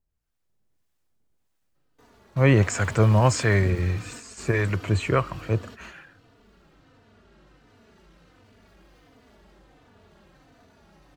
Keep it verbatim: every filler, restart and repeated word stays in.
Oui, exactement, c'est c'est le plus sûr, en fait.